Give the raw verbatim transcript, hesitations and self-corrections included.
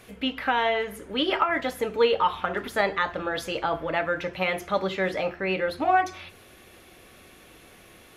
because we are just simply one hundred percent at the mercy of whatever Japan's publishers and creators want.